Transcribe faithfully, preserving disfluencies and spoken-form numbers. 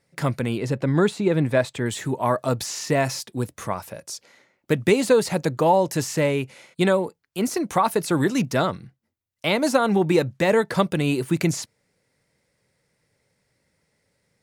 company is at the mercy of investors who are obsessed with profits. But Bezos had the gall to say, you know, instant profits are really dumb. Amazon will be a better company if we can